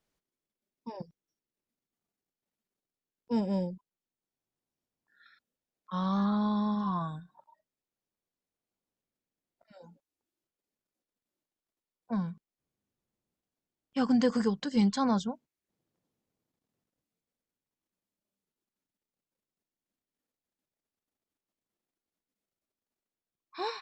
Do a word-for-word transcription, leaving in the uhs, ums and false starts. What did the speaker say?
어, 어, 어. 아, 응. 야, 근데 그게 어떻게 괜찮아져?